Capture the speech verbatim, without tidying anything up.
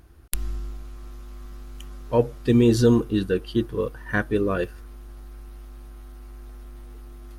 Optimism is the key to a happy life.